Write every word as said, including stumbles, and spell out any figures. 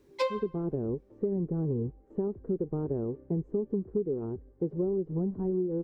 Cotabato, Sarangani, South Cotabato, and Sultan Kudarat, as well as one highly